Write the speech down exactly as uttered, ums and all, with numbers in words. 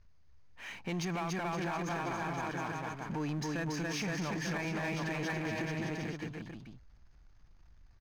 Jenže válka pořád, bojím se, co všechno Ukrajina trpí.